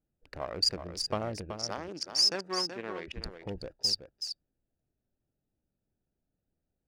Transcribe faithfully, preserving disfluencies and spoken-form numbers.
Cars have inspired the designs of several generations of Corvettes.